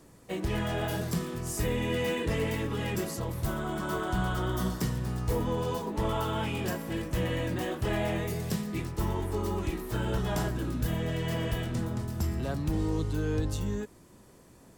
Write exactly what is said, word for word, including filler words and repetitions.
Seigneur, célébrez le sans fin. Pour moi, il a fait des merveilles, et pour vous, il fera de même. L'amour de Dieu